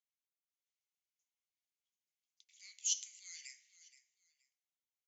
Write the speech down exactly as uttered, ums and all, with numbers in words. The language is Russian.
Бабушка Валя.